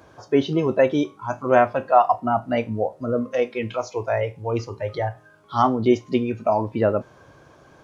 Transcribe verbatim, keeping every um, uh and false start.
specially होता है कि हर फोटोग्राफर का अपना अपना एक मतलब एक इंटरेस्ट होता है, एक वॉइस होता है कि यार हाँ मुझे इस तरीके की फोटोग्राफी ज़्यादा